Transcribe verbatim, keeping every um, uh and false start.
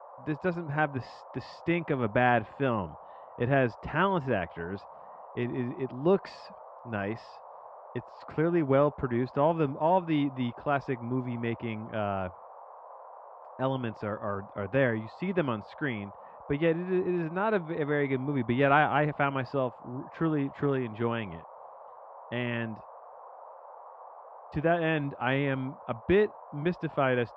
this doesn't have the, the stink of a bad film. It has talented actors. It, it, it looks nice. It's clearly well produced. All of the all of the, the classic movie making uh, elements are, are, are there. You see them on screen, but yet it, it is not a, a very good movie. But yet I, I found myself r- truly truly enjoying it. And to that end, I am a bit mystified as